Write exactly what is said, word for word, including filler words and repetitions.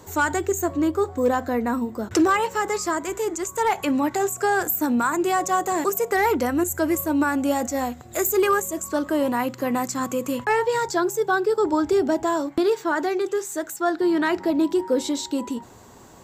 Father के सपने को पूरा करना होगा। तुम्हारे फादर चाहते थे जिस तरह इमोर्टल्स को सम्मान दिया जाता है उसी तरह डेमन्स को भी सम्मान दिया जाए, इसलिए वो सिक्स वर्ल्ड को यूनाइट करना चाहते थे। और अभी यहाँ चंग सी बांकी को बोलते हुए बताओ मेरे फादर ने तो सिक्स वर्ल्ड को यूनाइट करने की कोशिश की थी,